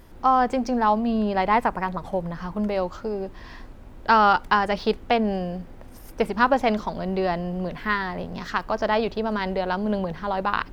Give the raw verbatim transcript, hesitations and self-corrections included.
เออจริงๆแล้วมีรายได้จากประกันสังคมนะคะคุณเบลคือเอ่ออาจจะคิดเป็น เจ็ดสิบห้าเปอร์เซ็นต์ ของเงินเดือน หนึ่งหมื่นห้าพัน อะไรอย่างเงี้ยค่ะก็จะได้อยู่ที่ประมาณเดือนละ หนึ่งพันห้าร้อย บาท